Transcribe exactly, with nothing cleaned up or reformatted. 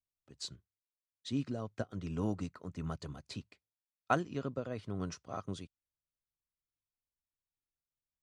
Spitzen. Sie glaubte an die Logik und die Mathematik. All ihre Berechnungen sprachen sich